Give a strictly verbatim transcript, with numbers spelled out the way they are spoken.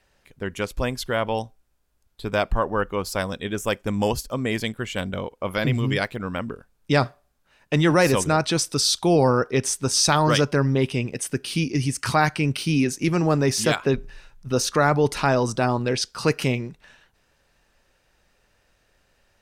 They're just playing Scrabble to that part where it goes silent. It is like the most amazing crescendo of any mm-hmm. movie I can remember. Yeah. And you're right. So it's good. Not just the score. It's the sounds right. that they're making. It's the key. He's clacking keys. Even when they set yeah. the, the Scrabble tiles down, there's clicking.